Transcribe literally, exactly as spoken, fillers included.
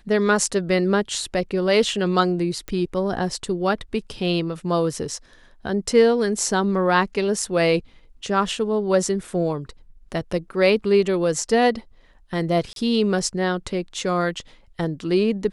There must have been much speculation among these people as to what became of Moses, until in some miraculous way Joshua was informed that the great leader was dead, and that he must now take charge and lead the